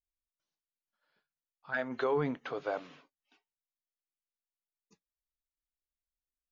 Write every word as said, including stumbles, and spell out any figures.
I'm going to them.